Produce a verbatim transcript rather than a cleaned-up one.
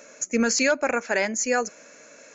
Estimació per referència als